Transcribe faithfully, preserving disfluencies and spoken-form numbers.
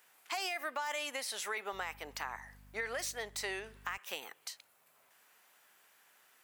Hey everybody, this is Reba McEntire. You're listening to I Can't.